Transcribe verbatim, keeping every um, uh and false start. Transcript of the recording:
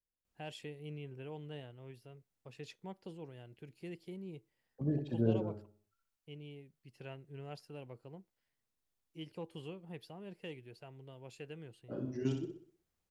Her şey en iyileri onda yani. O yüzden başa çıkmak da zor yani. Türkiye'deki en iyi Tabii ki de okullara öyle. bakın. En iyi bitiren üniversitelere bakalım. İlk otuzu hepsi Amerika'ya gidiyor. Sen buna baş edemiyorsun yani. Yani cüz,